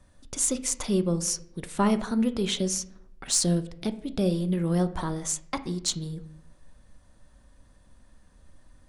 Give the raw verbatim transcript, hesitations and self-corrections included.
The six tables with five hundred dishes are served every day in the royal palace at each meal.